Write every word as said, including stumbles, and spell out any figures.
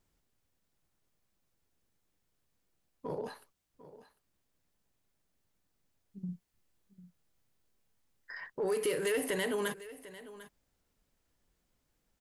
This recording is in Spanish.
Oh, uy, te- debes tener una,